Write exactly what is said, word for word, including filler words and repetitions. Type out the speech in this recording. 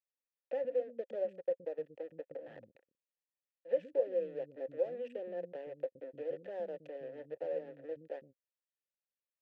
Tak więc zaczęła szukać Zarystarza Konarda. Wyszło jej jak na dłoni, że Marta jako spółbiorcza, a raczej nazywała ją w myślach